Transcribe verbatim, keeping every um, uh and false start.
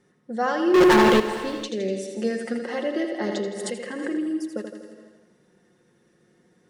Value-added features give competitive edges to companies with